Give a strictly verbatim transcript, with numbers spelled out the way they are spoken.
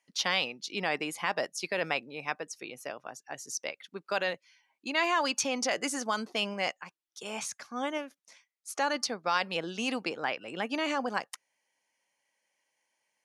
change, you know, these habits. You've got to make new habits for yourself, I, I suspect. We've got to, you know how we tend to, this is one thing that I guess kind of started to ride me a little bit lately. Like, you know how we're like,